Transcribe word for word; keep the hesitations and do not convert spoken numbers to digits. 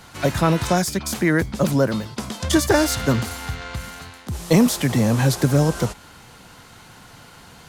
iconoclastic spirit of Letterman. Just ask them. Amsterdam has developed a